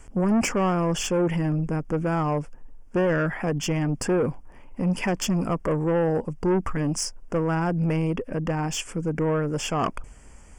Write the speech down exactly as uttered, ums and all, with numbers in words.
One trial showed him that the valve there had jammed too. In catching up a roll of blueprints, the lad made a dash for the door of the shop.